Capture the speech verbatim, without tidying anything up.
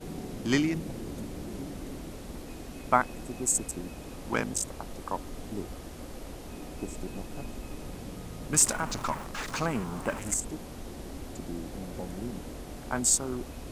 Lillian, back to the city where Mister Attercop lived. This did not happen. Mister Attercop claimed that he stood to be in Bonroomy, and so